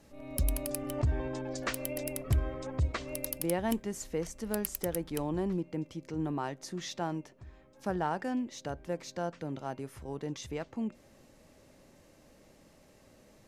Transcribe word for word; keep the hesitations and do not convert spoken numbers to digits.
Während des Festivals der Regionen mit dem Titel Normalzustand verlagern Stadtwerkstatt und Radio Froh den Schwerpunkt